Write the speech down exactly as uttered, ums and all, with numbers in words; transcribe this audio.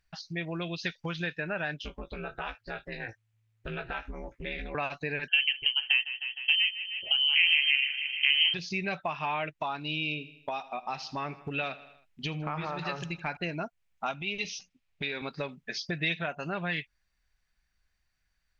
Last में वो लोग उसे खोज लेते हैं ना, रैंचो को, तो लद्दाख जाते हैं। तो लद्दाख में वो प्लेन उड़ाते रहते हैं। जो सीन है, पहाड़, पानी, पा, आसमान खुला, जो हाँ मूवीज हाँ में जैसे हाँ। दिखाते हैं ना, अभी इस पे- मतलब इस पे देख रहा था ना भाई,